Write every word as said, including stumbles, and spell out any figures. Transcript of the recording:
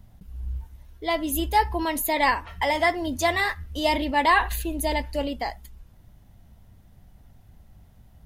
La visita començarà a l'edat mitjana i arribarà fins a l'actualitat.